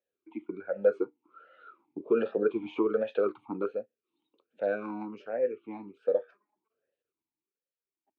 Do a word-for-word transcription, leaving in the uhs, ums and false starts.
في الهندسة وكل خبرتي في الشغل اللي أنا اشتغلته في هندسة. فمش عارف يعني الصراحة.